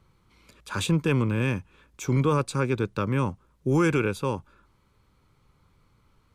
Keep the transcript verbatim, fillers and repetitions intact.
자신 때문에 중도하차하게 됐다며 오해를 해서